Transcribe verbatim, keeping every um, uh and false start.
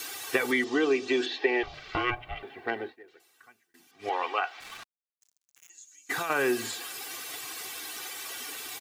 that we really do stand for supremacy as a country, more or less, is because